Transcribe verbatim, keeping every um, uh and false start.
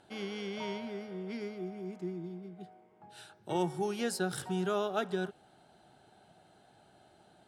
آهوی زخمی را اگر